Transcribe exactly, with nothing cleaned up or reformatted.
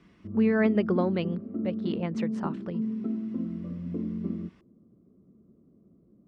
We are in the gloaming, Becky answered softly.